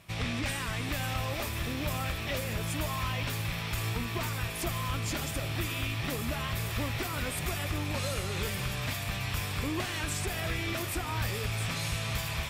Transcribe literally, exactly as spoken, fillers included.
Yeah, I know what is right, but it's on just to be polite. We're gonna spread the word and stereotypes.